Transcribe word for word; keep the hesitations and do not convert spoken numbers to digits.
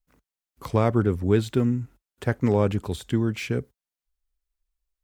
collaborative wisdom, technological stewardship,